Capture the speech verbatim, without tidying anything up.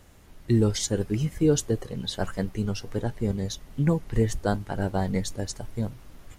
Los servicios de Trenes Argentinos Operaciones no prestan parada en esta estación.